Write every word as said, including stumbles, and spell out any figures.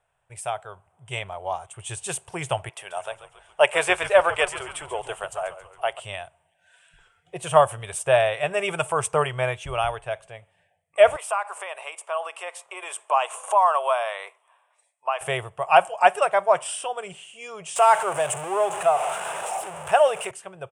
soccer game I watch, which is just please don't be two nothing. Like, because if it ever gets to a two goal difference, I I can't. It's just hard for me to stay. And then even the first thirty minutes, you and I were texting. Every soccer fan hates penalty kicks. It is by far and away my favorite. I've, I feel like I've watched so many huge soccer events, World Cup. Penalty kicks come into